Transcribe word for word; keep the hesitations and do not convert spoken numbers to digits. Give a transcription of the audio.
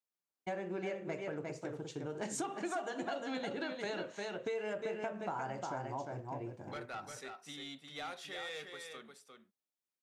due lire, beh, quello che sto facendo adesso per guadagnare due lire per, per, per, per campare, cioè no, per carità. Guarda, se ti piace questo